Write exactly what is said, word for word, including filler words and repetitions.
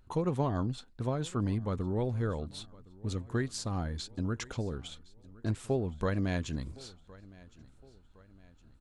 Coat of arms, devised for me by the royal heralds, was of great size and rich colors, and full of bright imaginings.